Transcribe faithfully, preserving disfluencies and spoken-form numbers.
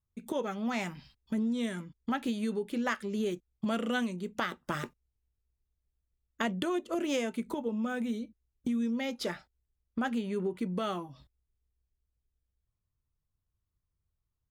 ikoba ngwen manyien maki yubo ki lak liech marangi gi pat pat. Adoj orieyo kikobo magi iwi mecha magi yubo ki bao.